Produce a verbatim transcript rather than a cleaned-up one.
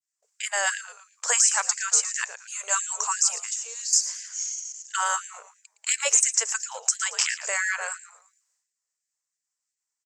in a place you have to go to that you know will cause you issues, um, it makes it difficult to like get there at a